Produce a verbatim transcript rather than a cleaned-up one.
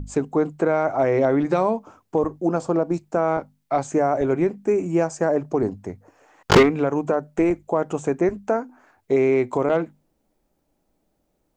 se encuentra eh, habilitado por una sola pista hacia el oriente y hacia el poniente. En la ruta T cuatrocientos setenta, eh, Corral